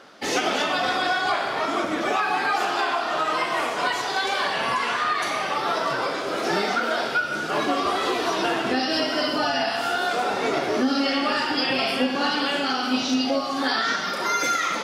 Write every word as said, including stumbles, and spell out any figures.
Готовится пара. Номер двадцать пять. Купальный Слав Вишняков-старший.